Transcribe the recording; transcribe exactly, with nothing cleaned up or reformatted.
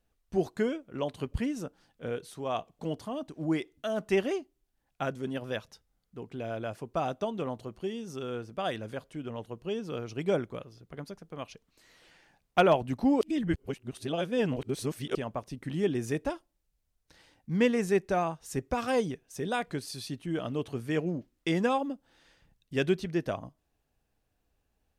pour que l'entreprise euh, soit contrainte ou ait intérêt à devenir verte. Donc, il ne faut pas attendre de l'entreprise. Euh, c'est pareil, la vertu de l'entreprise, euh, je rigole, quoi. C'est pas comme ça que ça peut marcher. Alors, du coup, de Sophie, et en particulier les États. Mais les États, c'est pareil. C'est là que se situe un autre verrou énorme. Il y a deux types d'États. Hein.